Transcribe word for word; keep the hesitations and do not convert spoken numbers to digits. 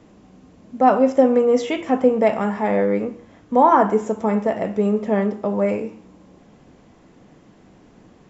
but with the ministry cutting back on hiring, more are disappointed at being turned away